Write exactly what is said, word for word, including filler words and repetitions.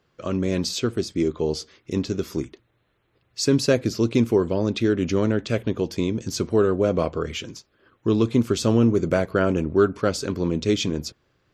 unmanned surface vehicles into the fleet. SimSec is looking for a volunteer to join our technical team and support our web operations. We're looking for someone with a background in WordPress implementation and